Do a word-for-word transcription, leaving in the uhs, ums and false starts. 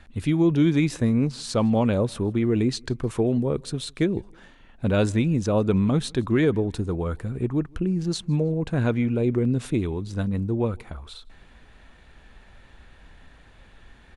If you will do these things, someone else will be released to perform works of skill. And as these are the most agreeable to the worker, it would please us more to have you labor in the fields than in the workhouse.